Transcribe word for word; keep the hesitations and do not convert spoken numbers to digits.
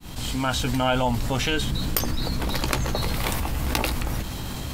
Massive nylon pushers.